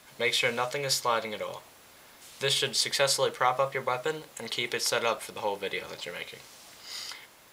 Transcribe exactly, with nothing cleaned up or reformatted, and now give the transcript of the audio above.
Make sure nothing is sliding at all. This should successfully prop up your weapon and keep it set up for the whole video that you're making.